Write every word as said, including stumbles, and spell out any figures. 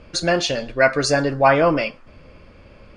mentioned represented Wyoming.